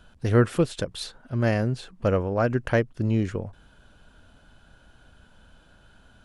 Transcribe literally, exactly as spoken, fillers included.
They heard footsteps, a man's, but of a lighter type than usual.